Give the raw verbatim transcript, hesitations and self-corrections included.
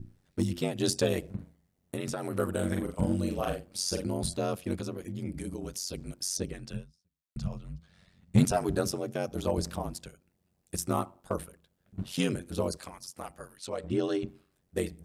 But you can't just take, anytime we've ever done anything with only like signal stuff, you know, because you can Google what sign, SIGINT is, intelligence. Anytime we've done something like that, there's always cons to it. It's not perfect. Human, there's always cons. It's not perfect. So ideally, they